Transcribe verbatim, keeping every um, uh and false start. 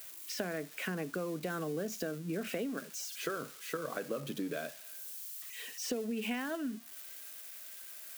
sort of kind of go down a list of your favorites. Sure, sure. I'd love to do that. So we have